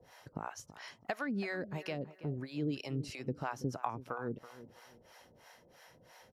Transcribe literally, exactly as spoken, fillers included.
class. Every year I get really into the classes offered